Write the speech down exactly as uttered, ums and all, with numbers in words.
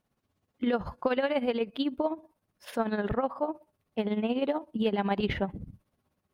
Los colores del equipo son el rojo, el negro y el amarillo.